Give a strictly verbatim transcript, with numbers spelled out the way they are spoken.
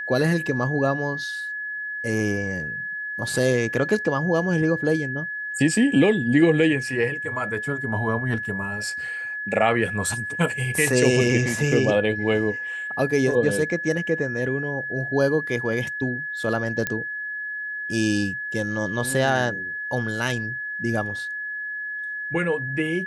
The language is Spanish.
¿Cuál es el que más jugamos? Eh, no sé, creo que el que más jugamos es League of Legends, ¿no? Sí, sí, LOL, League of Legends, sí, es el que más, de hecho, el que más jugamos y el que más rabias nos han de hecho, porque Sí, es un hijo de sí. madre juego. Aunque yo, yo sé Joder. que tienes que tener uno, un juego que juegues tú, solamente tú, y que no, no sea Mm. online, digamos. Bueno, de